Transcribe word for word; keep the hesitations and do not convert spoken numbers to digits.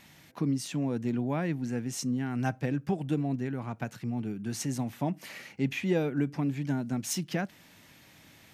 commission des lois et vous avez signé un appel pour demander le rapatriement de, de ces enfants. Et puis, euh, le point de vue d'un, d'un psychiatre.